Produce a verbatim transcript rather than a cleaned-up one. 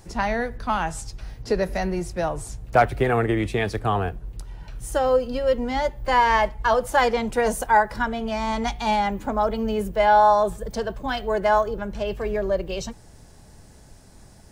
Entire cost to defend these bills. Doctor Keene, I want to give you a chance to comment. So you admit that outside interests are coming in and promoting these bills to the point where they'll even pay for your litigation?